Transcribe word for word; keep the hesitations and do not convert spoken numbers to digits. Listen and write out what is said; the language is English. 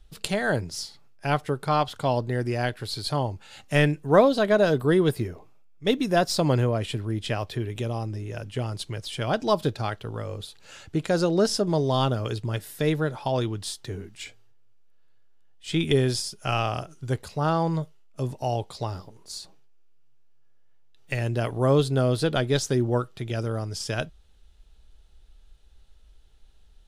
of Karens after cops called near the actress's home. And Rose, I got to agree with you. Maybe that's someone who I should reach out to to get on the uh, John Smith show. I'd love to talk to Rose because Alyssa Milano is my favorite Hollywood stooge. She is uh, the clown of all clowns. And uh, Rose knows it. I guess they worked together on the set.